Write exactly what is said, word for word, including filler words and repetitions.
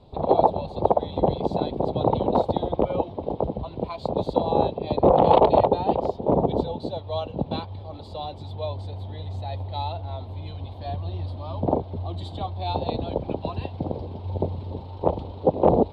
The car as well, so it's really, really safe. There's one here on the steering wheel, on the passenger side, and cabin airbags, which are also right at the back on the sides as well, so it's a really safe car um, for you and your family as well. I'll just jump out and open the bonnet.